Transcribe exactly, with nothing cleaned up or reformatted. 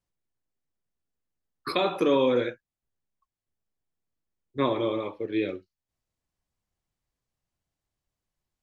Quattro ore. No, no, no, for real.